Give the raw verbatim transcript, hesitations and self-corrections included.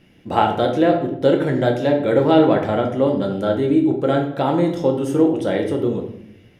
भारतांतल्या उत्तराखंडांतल्या गढवाल वाठारांतलो नंदा देवी उपरांत कामेत हो दुसरो उंचायेचो दोंगर.